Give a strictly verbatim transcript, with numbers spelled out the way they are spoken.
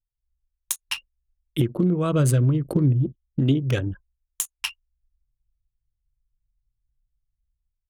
ikumi waabazamu ikumi niigana.